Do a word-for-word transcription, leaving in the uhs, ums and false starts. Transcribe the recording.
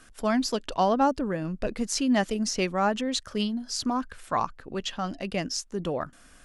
Florence looked all about the room, but could see nothing save Roger's clean smock frock, which hung against the door.